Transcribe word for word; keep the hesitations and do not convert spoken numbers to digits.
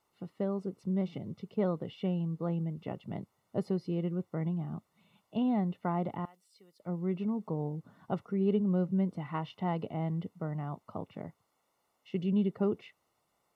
fulfills its mission to kill the shame, blame, and judgment associated with burning out, and Fried adds to its original goal of creating a movement to hashtag end burnout culture. Should you need a coach?